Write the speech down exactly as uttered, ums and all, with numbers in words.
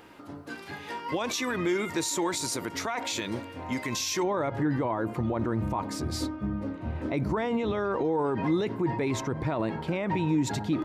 Once you remove the sources of attraction, you can shore up your yard from wandering foxes. A granular or liquid-based repellent can be used to keep